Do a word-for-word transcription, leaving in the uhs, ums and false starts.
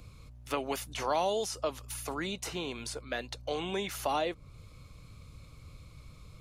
The withdrawals of three teams meant only five